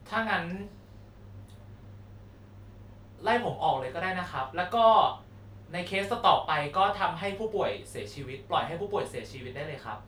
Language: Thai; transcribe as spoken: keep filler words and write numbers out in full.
ถ้างั้นไล่ผมออกเลยก็ได้นะครับแล้วก็ในเคสต่อไปก็ทำให้ผู้ป่วยเสียชีวิตปล่อยให้ผู้ป่วยเสียชีวิตได้เลยครับ